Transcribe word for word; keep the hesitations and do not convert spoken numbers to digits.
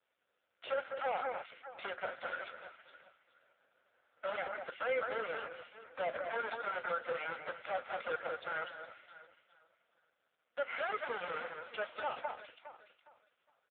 Just talk to your customers. Oh yeah, the phrase is that the cornerstone of your day is talk to your customers. But how do you just talk?